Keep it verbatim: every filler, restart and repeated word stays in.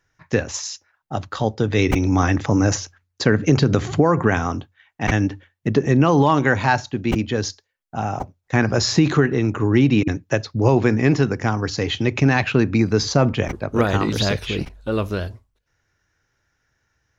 practice of cultivating mindfulness sort of into the foreground. And it, it no longer has to be just uh, kind of a secret ingredient that's woven into the conversation. It can actually be the subject of the right, conversation. Right, exactly. I love that.